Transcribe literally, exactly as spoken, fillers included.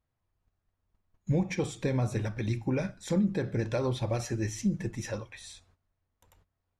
Muchos temas de la película son interpretados a base de sintetizadores.